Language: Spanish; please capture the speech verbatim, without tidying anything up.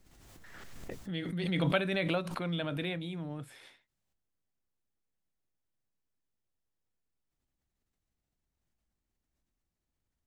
Mi, mi, mi compadre tiene cloud con la materia de mimos.